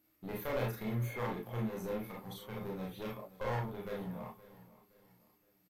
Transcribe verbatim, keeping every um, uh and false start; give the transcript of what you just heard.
Les Falathrim furent les premiers elfes à construire des navires hors de Valinor.